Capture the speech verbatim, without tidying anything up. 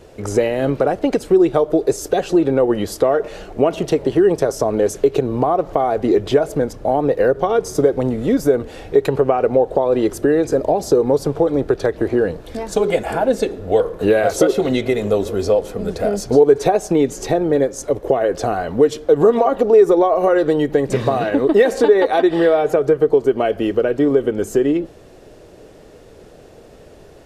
exam, but I think it's really helpful, especially to know where you start. Once you take the hearing test on this, it can modify the adjustments on the AirPods so that when you use them, it can provide a more quality experience and also, most importantly, protect your hearing. Yeah. So again, how does it work? Yeah, especially so, when you're getting those results from the mm-hmm. test. Well, the test needs ten minutes of quiet time, which remarkably is a lot harder than you think to find. Yesterday, I didn't realize how difficult it might be, but I do live in the city.